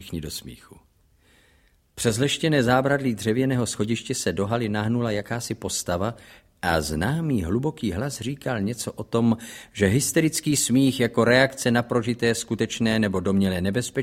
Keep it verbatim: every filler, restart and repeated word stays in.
Všichni do smíchu. Přes leštěné zábradlí dřevěného schodiště se do haly nahnula jakási postava a známý hluboký hlas říkal něco o tom, že hysterický smích jako reakce na prožité skutečné nebo domnělé nebezpečí